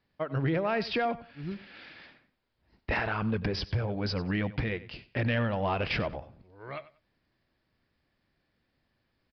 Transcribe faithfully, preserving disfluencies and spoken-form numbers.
starting to realize, Joe, mm-hmm. that omnibus bill was a real pig, and they're in a lot of trouble.